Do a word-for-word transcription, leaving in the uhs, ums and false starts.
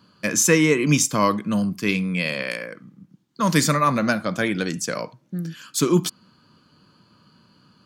säger i misstag någonting, eh, någonting som den andra människan tar illa vid sig av. Mm. Så upp